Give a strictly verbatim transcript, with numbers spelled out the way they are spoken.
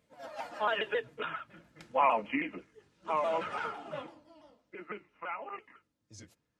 Uh, is it... Wow, Jesus. Uh, is it phallic? Is it